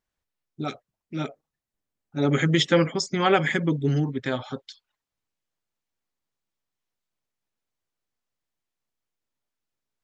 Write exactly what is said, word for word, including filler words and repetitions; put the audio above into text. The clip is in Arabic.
لا لا، انا ما بحبش تامر حسني ولا بحب الجمهور بتاعه حتى.